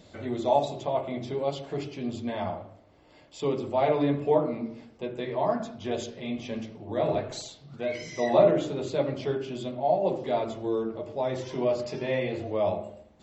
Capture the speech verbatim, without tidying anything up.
He was also talking to us Christians now. So it's vitally important that they aren't just ancient relics, that the letters to the seven churches and all of God's Word applies to us today as well.